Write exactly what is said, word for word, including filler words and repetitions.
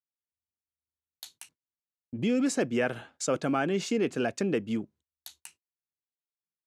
Biyu bisa biyar sau tamanin shi ne talatin da biyu.